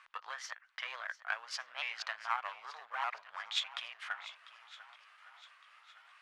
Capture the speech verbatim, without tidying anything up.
But listen, Taylor, I was amazed and not a little rattled when she came for me.